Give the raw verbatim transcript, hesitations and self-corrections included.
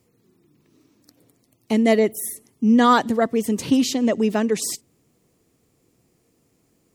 And that it's not the representation that we've understood